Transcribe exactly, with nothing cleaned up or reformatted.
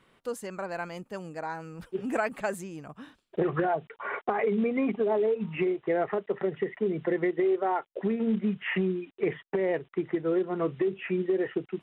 sembra veramente un gran, un gran casino. Esatto, ma il ministro, la legge che aveva fatto Franceschini prevedeva quindici esperti che dovevano decidere su tutti